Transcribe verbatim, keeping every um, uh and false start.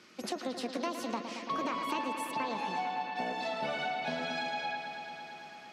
Кричу-кричу туда-сюда. Куда? Садитесь, поехали.